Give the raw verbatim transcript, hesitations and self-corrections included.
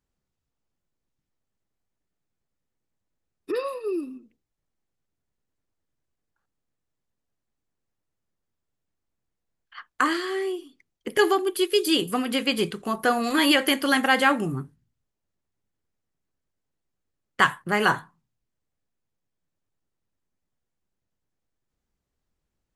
Hum, ai, então vamos dividir, vamos dividir. Tu conta uma e eu tento lembrar de alguma. Tá, vai lá.